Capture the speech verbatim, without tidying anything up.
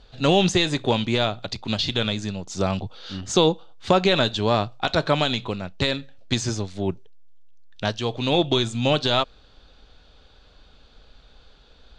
na huo msezi kuambia ati kuna shida na hizi notes zangu. Mm. So Fage anajua hata kama niko na ten pieces of wood, najua kuna huo boys moja